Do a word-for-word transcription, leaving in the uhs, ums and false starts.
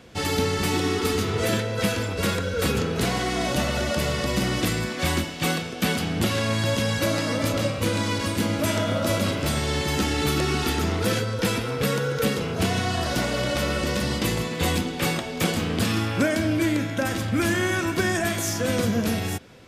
They need that little bit extra